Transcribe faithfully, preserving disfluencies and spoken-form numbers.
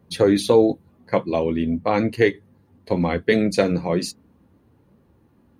脆酥及榴槤班戟同埋冰鎮海鮮